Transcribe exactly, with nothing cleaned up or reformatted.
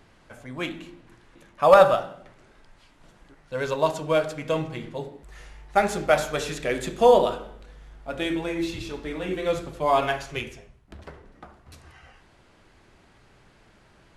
every week. However, there is a lot of work to be done, people. Thanks and best wishes go to Paula. I do believe she shall be leaving us before our next meeting.